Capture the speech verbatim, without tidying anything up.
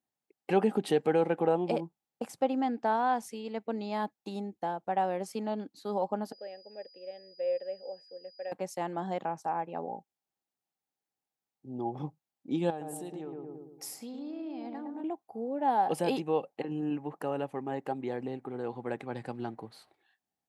Creo que escuché, pero recordame un Eh, poco. experimentaba así, le ponía tinta para ver si no, sus ojos no se podían convertir en verdes o azules para que sean más de raza aria, bo. No. Hija, ¿en serio? Sí, era una locura. O sea, Y tipo, él buscaba la forma de cambiarle el color de ojo para que parezcan blancos.